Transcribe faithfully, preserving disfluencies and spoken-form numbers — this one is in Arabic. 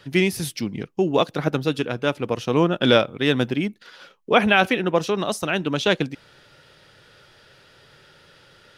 فينيسيوس جونيور هو اكثر حدا مسجل اهداف لبرشلونه لريال مدريد، واحنا عارفين انه برشلونه اصلا عنده مشاكل دي